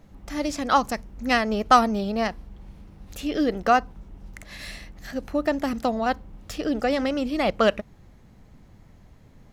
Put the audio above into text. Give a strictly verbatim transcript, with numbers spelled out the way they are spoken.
ถ้าที่ฉันออกจากงานนี้ตอนนี้เนี่ยที่อื่นก็คือพูดกันตามตรงว่าที่อื่นก็ยังไม่มีที่ไหนเปิด